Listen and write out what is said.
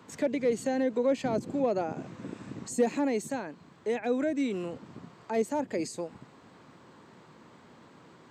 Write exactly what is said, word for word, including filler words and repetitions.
iska dhigaysaan ee gogashaas ku wada seexanaysaan ee cawradiinu ay saarkayso